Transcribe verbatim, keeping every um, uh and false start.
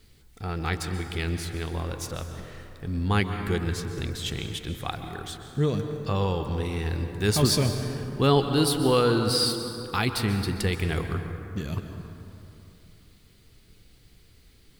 uh, Knights and Weekends, you know, a lot of that stuff. And my goodness, have things changed in five years. Really? Oh, man. This How was, so? Well, this was, iTunes had taken over. Yeah.